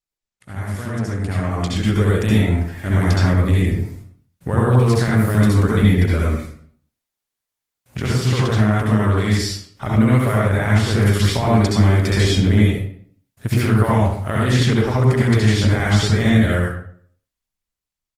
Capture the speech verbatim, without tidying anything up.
I have friends I can count on to do the right thing in my time of need. Where were those kind of friends when Brittany needed them? Just a short time after my release, I'm notified that Ashley has responded to my invitation to meet. If you recall, I issued a public invitation to Ashley and Eric.